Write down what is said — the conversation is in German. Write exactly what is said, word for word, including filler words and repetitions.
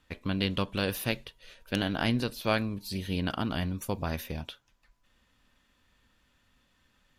Merkt man den Doppler-Effekt, wenn ein Einsatzwagen mit Sirene an einem vorbeifährt.